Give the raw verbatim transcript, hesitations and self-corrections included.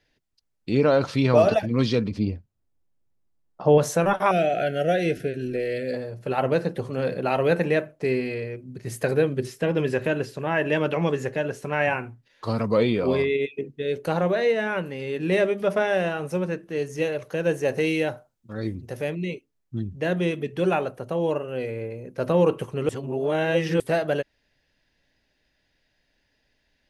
ايه رأيك فيها بقول لك، والتكنولوجيا اللي فيها؟ هو الصراحة أنا رأيي في ال- في العربيات التكنو... العربيات اللي هي بت... بتستخدم بتستخدم الذكاء الاصطناعي، اللي هي مدعومة بالذكاء الاصطناعي يعني. كهربائية، اه. والكهربائية يعني اللي هي بيبقى فيها أنظمة الزي... القيادة الذاتية. ايوه. أنت فاهمني؟ مم. ده ب... بتدل على التطور، تطور التكنولوجيا ومستقبل.